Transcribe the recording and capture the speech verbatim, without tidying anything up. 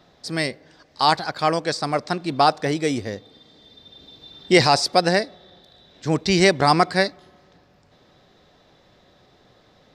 इसमें आठ अखाड़ों के समर्थन की बात कही गई है, ये हास्यास्पद है, झूठी है, भ्रामक है।